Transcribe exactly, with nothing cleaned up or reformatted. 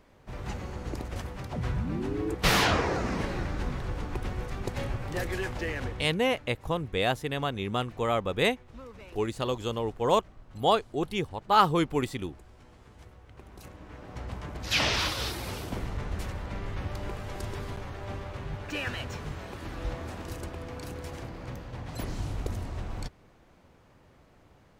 এনে এখন বেয়া চিনেমা নিৰ্মাণ কৰাৰ বাবে পৰিচালকজনৰ ওপৰত মই অতি হতাশ হৈ পৰিছিলোঁ।